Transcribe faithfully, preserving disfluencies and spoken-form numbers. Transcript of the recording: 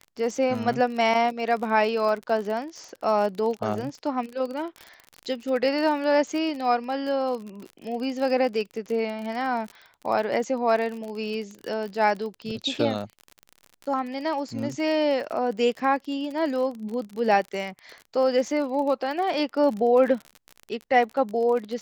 जैसे हाँ मतलब मैं मेरा भाई और कजन्स, दो हाँ कजन्स, तो हम लोग ना जब छोटे थे तो हम लोग ऐसे ही नॉर्मल मूवीज वगैरह देखते थे, है ना। और ऐसे हॉरर मूवीज, जादू की, ठीक है। अच्छा। तो हमने ना उसमें हम्म। से अ, देखा कि ना लोग भूत बुलाते हैं। तो जैसे वो होता है ना एक बोर्ड, एक टाइप का बोर्ड